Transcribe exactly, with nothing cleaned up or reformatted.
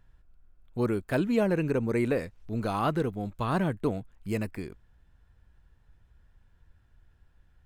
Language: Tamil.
ஒரு கல்வியாளர்ங்கிற முறையில உங்க ஆதரவும் பாராட்டும் எனக்கு